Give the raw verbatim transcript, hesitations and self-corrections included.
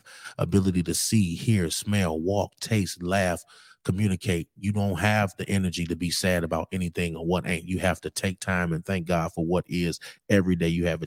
ability to see, hear, smell, walk, taste, laugh, communicate. You don't have the energy to be sad about anything or what ain't. You have to take time and thank God for what is every day you have a